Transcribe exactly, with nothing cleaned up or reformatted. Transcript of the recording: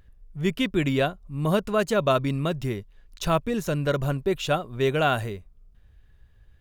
Wikipedia महत्त्वाच्या बाबींमध्ये छापील संदर्भांपेक्षा वेगळा आहे.